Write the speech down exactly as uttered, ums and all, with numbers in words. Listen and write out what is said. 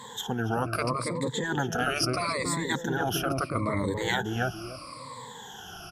Sony Rocket, bastante chida la entrevista y sí, ya tenemos cierta camaradería.